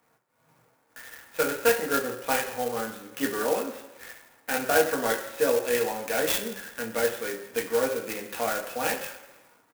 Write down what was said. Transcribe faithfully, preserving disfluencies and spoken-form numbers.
So the second group of plant hormones is gibberellins, and they promote cell elongation and basically the growth of the entire plant.